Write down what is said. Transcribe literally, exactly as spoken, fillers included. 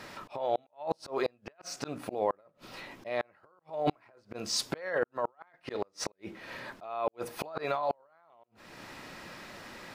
home, also in Destin, Florida, and her home has been spared miraculously uh, with flooding all